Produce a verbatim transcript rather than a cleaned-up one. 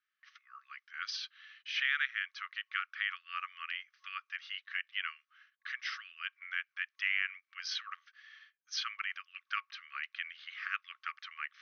before like this. Shanahan took it, got paid a lot of money, thought that he could, you know, control it, and that, that Dan was sort of somebody that looked up to Mike, and he had looked up to Mike